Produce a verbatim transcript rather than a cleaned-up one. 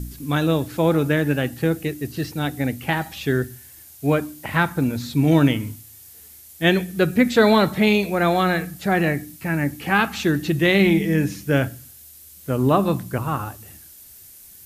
My little photo there that I took, it, it's just not going to capture what happened this morning. And the picture I want to paint, what I want to try to kind of capture today is the, the love of God.